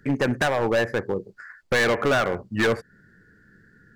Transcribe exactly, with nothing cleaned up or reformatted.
intentaba jugar ese juego. Pero claro, yo